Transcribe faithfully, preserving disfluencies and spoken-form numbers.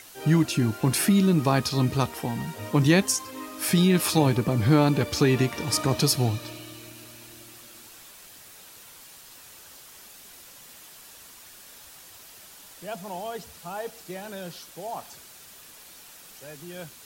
YouTube und vielen weiteren Plattformen. Und jetzt viel Freude beim Hören der Predigt aus Gottes Wort. Wer von euch treibt gerne Sport? Seid ihr